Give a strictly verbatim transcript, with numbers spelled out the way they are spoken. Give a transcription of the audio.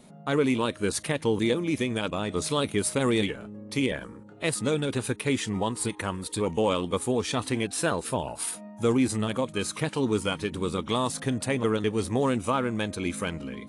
I really like this kettle, the only thing that I dislike is Ferrier. T M S no notification once it comes to a boil before shutting itself off. The reason I got this kettle was that it was a glass container and it was more environmentally friendly.